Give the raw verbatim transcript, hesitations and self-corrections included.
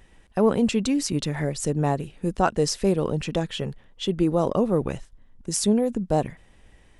"I will introduce you to her," said Mattie, who thought this fatal introduction should be well over with. The sooner the better.